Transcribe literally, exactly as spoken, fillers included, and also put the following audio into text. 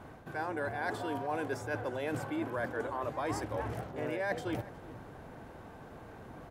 Founder actually wanted to set the land speed record on a bicycle, and he actually